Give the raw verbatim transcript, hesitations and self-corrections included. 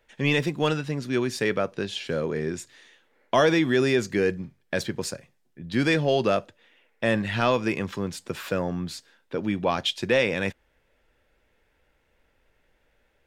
I mean, I think one of the things we always say about this show is, are they really as good as people say? Do they hold up? And how have they influenced the films that we watch today? And I